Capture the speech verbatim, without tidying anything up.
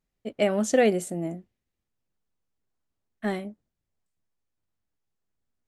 え、え面白いですね。はい。